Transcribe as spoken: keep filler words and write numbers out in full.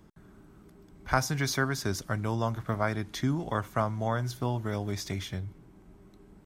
Passenger services are no longer provided to or from Morrinsville railway station.